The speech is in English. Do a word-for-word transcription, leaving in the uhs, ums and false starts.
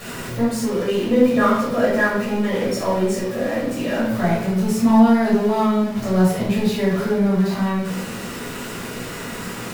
Absolutely. Even if you don't have to put a down payment, it's always a good idea. Right, because the smaller the loan, the less interest you're accruing over time.